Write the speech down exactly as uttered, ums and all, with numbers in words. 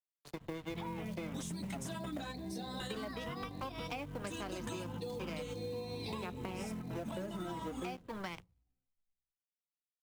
Έχουμε κι άλλες δύο σειρές. Για πες. Έχουμε